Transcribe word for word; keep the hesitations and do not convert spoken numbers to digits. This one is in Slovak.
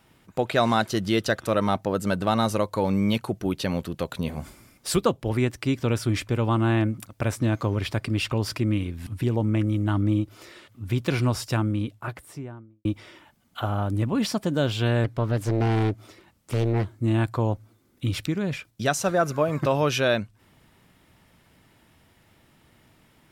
Pokiaľ máte dieťa, ktoré má povedzme dvanásť rokov, nekupujte mu túto knihu. Sú to poviedky, ktoré sú inšpirované presne ako hovoríš takými školskými vylomeninami, výtržnosťami, akciami. A nebojíš sa teda, že povedzme tým nejako inšpiruješ? Ja sa viac bojím toho, že